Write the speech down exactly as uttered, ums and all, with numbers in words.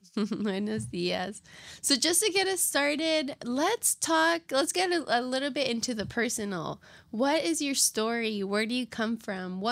Buenos dias. So just to get us started, let's talk, let's get a, a little bit into the personal. What is your story? Where do you come from? What